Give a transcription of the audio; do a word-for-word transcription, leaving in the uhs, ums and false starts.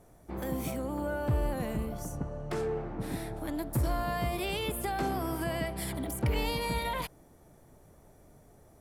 of your words. When the party's over and I'm screaming